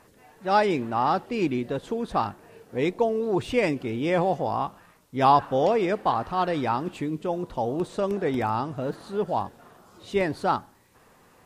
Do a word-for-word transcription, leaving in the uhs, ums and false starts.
亚隐拿地里的出产为公物献给耶和华。亚伯也把他的羊群中头生的羊和丝谎献上。